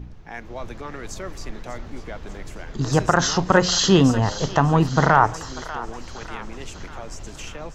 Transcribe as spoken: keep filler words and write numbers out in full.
Я прошу прощения, это мой брат.